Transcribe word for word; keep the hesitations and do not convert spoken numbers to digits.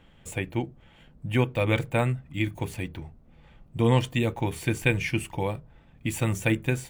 zaitu, jota bertan hilko zaitu. Donostiako zezen xuskoa, izan zaitez